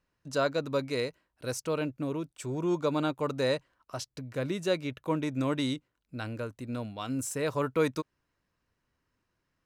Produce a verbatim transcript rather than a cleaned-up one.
ಜಾಗದ್ ಬಗ್ಗೆ ರೆಸ್ಟೋರೆಂಟ್ನೋರು ಚೂರೂ ಗಮನ ಕೊಡ್ದೇ ಅಷ್ಟ್ ಗಲೀಜಾಗ್ ಇಟ್ಕೊಂಡಿದ್ ನೋಡಿ ನಂಗಲ್ಲ್ ತಿನ್ನೋ ಮನ್ಸೇ ಹೊರ್ಟೋಯ್ತು.